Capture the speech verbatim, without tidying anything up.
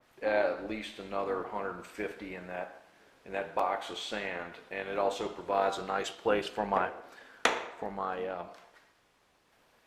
at least another one hundred fifty in that in that box of sand, and it also provides a nice place for my for my uh,